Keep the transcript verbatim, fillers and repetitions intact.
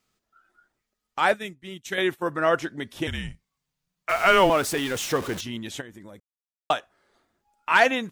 I think being traded for Benardrick McKinney, I don't want to say, you know, stroke of genius or anything like that, but I didn't